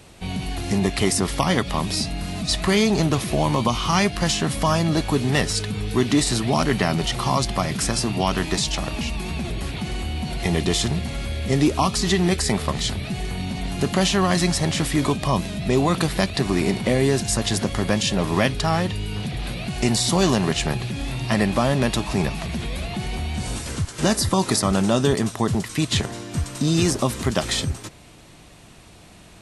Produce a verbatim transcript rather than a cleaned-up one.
In the case of fire pumps, spraying in the form of a high-pressure fine liquid mist reduces water damage caused by excessive water discharge. In addition, in the oxygen mixing function, the pressurizing centrifugal pump may work effectively in areas such as the prevention of red tide, in soil enrichment, and environmental cleanup. Let's focus on another important feature: ease of production.